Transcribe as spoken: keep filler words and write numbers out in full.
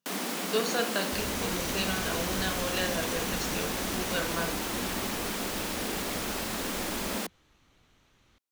Dos ataques condujeron a una ola de represión gubernamental.